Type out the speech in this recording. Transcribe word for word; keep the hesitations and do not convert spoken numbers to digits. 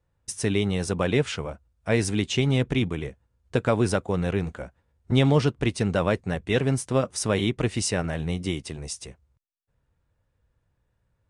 исцеления заболевшего, а извлечение прибыли, таковы законы рынка, не может претендовать на первенство в своей профессиональной деятельности.